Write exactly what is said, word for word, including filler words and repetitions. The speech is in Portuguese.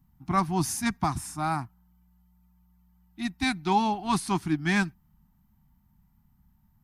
para você passar e ter dor ou sofrimento,